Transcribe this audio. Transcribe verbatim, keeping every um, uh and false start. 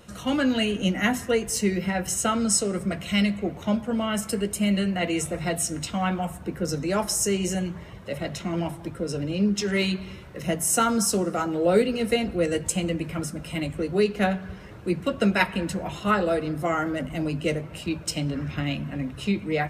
Commonly in athletes who have some sort of mechanical compromise to the tendon, that is, they've had some time off because of the off season, they've had time off because of an injury, they've had some sort of unloading event where the tendon becomes mechanically weaker, we put them back into a high load environment and we get acute tendon pain, an acute reaction.